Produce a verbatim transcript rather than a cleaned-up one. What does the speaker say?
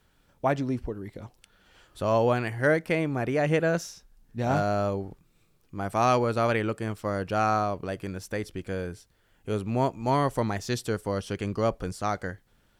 Why'd you leave Puerto Rico? So when Hurricane Maria hit us, yeah, uh, my father was already looking for a job like in the States because it was more more for my sister for so she can grow up in soccer.